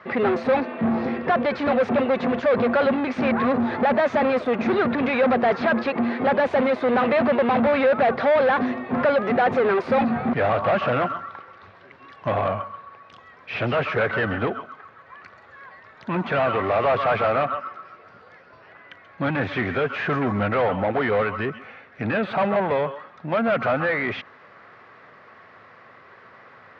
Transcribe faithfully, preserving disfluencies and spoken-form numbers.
Finansong, kap de chino waskem go chimu choke kalam mix edu, lada sane su chulu tunju yo bata chapchik, lada sane su nangbe go mambo yo ka thola, kalab de da che nangsong. Ya da shan ah, shan da shue ke mi lu. Un chana do lada sha sha na. Mane sig da chulu men ro mambo yo de, ine samlo lo, mane chane